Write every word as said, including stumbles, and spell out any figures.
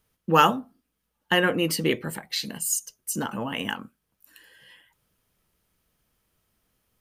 Well, I don't need to be a perfectionist. It's not who I am.